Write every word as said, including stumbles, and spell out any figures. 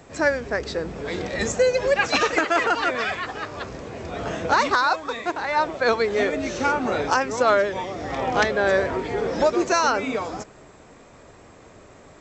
Toe infection. Is this, what are you doing? I have. I am filming you. You and your cameras. I'm sorry. I know. What have you done?